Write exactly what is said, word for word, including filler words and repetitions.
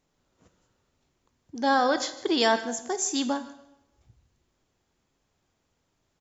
да очень приятно спасибо